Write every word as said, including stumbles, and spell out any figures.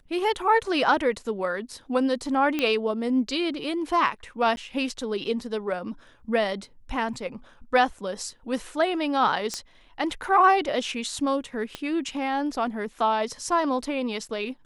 He had hardly uttered the words when the Thénardier woman did in fact rush hastily into the room, red, panting, breathless, with flaming eyes, and cried as she smote her huge hands on her thighs simultaneously,